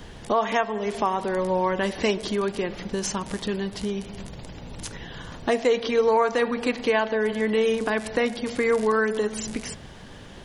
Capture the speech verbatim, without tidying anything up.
Oh, Heavenly Father, Lord, I thank you again for this opportunity. I thank you, Lord, that we could gather in your name. I thank you for your word that speaks